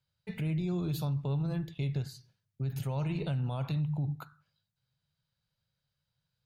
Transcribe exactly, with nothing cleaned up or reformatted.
Radio is on permanent hiatus with Rory and Martin Cooke.